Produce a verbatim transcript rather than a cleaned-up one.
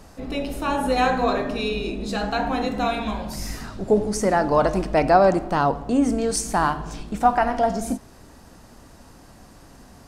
Tem que fazer agora, que já está com o edital em mãos? O concurseiro agora tem que pegar o edital, esmiuçar e focar naquelas disciplinas